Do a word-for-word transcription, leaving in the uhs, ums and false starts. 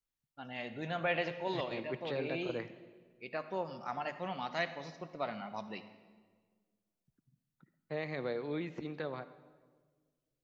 মানে দুই নাম্বার এটা যে করলো, হ্যাঁ, এটা তো বিট্রায়ালটা এই করে। এটা তো আমার এখনো মাথায় প্রসেস করতে পারে না ভাবলেই। হ্যাঁ হ্যাঁ ভাই, ওই সিনটা